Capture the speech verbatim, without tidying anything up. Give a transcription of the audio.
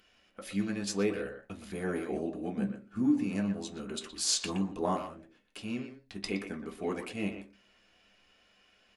A few minutes later, a very old woman, who the animals noticed was stone blind, came to take them before the king.